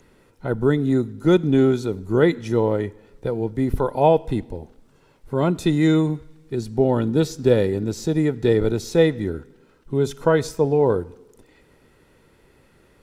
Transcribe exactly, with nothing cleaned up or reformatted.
I bring you good news of great joy that will be for all people. For unto you is born this day in the city of David a Savior, who is Christ the Lord.